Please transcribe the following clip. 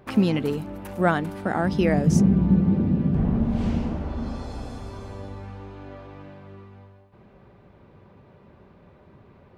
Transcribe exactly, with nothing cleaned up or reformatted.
Community, run for our heroes.